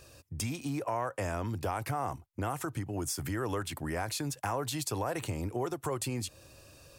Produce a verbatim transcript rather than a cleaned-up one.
D E R M dot com. Not for people with severe allergic reactions, allergies to lidocaine, or the proteins.